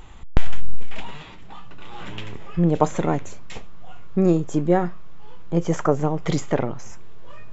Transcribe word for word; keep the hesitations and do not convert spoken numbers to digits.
мне посрать не тебя я тебе сказал триста раз